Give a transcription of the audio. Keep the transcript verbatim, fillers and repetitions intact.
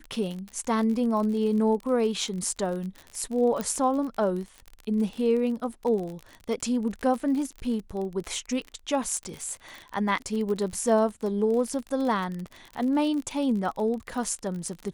king, standing on the inauguration stone, swore a solemn oath in the hearing of all that he would govern his people with strict justice, and that he would observe the laws of the land and maintain the old customs of the